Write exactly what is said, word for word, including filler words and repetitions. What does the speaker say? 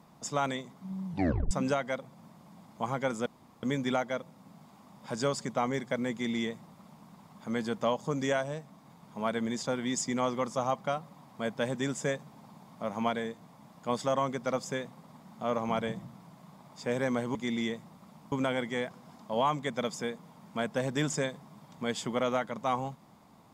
मसला नहीं समझाकर वहाँ कर ज़मीन दिलाकर हज हाउस की तामीर करने के लिए हमें जो तवक्कुन दिया है हमारे मिनिस्टर वी श्रीनिवास गौड़ साहब का, मैं तहे दिल से और हमारे काउंसलरों की तरफ से और हमारे शहर महबूब के लिए महबूब नगर के अवाम की तरफ से मैं तहे दिल से मैं शुक्र अदा करता हूँ।